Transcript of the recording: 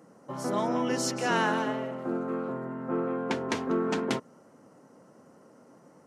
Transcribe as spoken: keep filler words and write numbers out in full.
It's only sky.